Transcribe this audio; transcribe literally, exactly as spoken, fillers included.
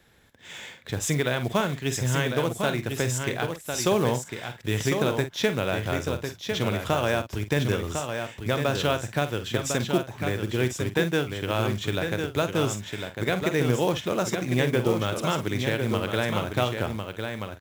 כשהסינגל היה מוכן, קריסי היינד לא רצתה להתאפס כאקט סולו, והחליטה לתת שם ללהקה הזאת. שם הנבחר היה פריטנדרס, גם בהשראת הקאבר של סם קוק ל-The Great Pretender, שירם של להקת הפלאטרס, וגם כדי מראש לא לעשות עניין גדול מעצמם ולהישאר עם הרגליים על הקרקע.